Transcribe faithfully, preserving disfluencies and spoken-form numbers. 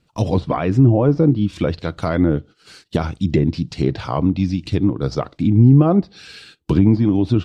auch aus Waisenhäusern, die vielleicht gar keine ja, Identität haben, die sie kennen oder sagt ihnen niemand, bringen sie in russische